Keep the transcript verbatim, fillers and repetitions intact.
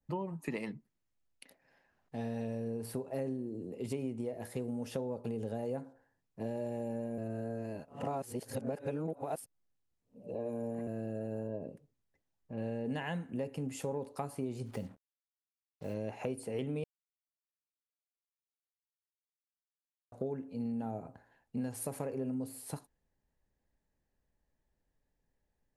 دور في العلم. آه سؤال جيد يا أخي ومشوق للغاية. آه راسي خبر وأس آه آه نعم، لكن بشروط قاسية جدا. آه حيث علمي يقول إن إن السفر إلى المستقبل